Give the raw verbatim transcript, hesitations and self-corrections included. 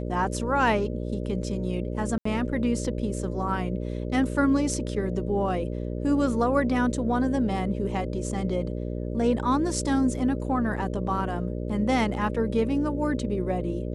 "That's right," he continued, as a man produced a piece of line and firmly secured the boy, who was lowered down to one of the men who had descended, laid on the stones in a corner at the bottom, and then, after giving the word to be ready,